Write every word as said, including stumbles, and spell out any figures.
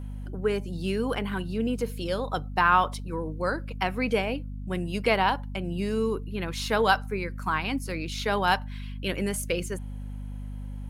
with you and how you need to feel about your work every day when you get up and you, you know, show up for your clients or you show up, you know, in the spaces